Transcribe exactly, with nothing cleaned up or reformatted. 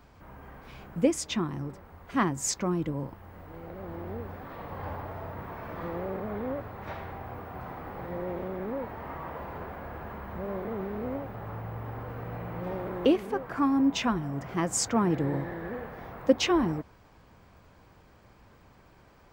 This child has stridor. If a calm child has stridor, the child